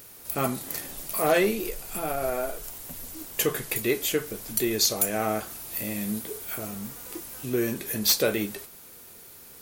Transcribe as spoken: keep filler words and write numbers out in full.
Um, I uh, took a cadetship at the D S I R and um, learned and studied